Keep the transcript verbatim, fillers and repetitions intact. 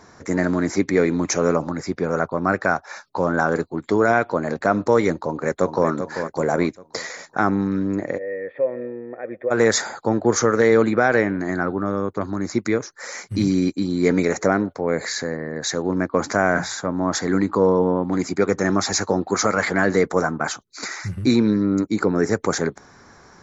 tiene el municipio y muchos de los municipios de la comarca con la agricultura, con el campo y en concreto con, con, con la vid. Um, eh, son habituales concursos de olivar en, en algunos otros municipios y, y en Miguel Esteban, pues eh, según me consta, somos el único municipio que tenemos ese concurso regional de poda en vaso. Uh-huh. Y, y como dices, pues el